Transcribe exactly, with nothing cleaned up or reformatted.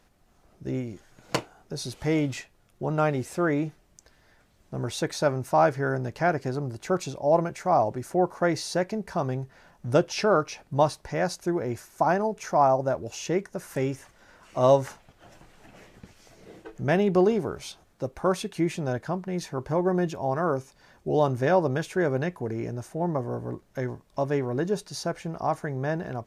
The, this is page one ninety-three, number six seventy-five here in the Catechism. The Church's ultimate trial. Before Christ's second coming, the Church must pass through a final trial that will shake the faith of many believers. The persecution that accompanies her pilgrimage on earth will unveil the mystery of iniquity in the form of a, a, of a religious deception, offering men an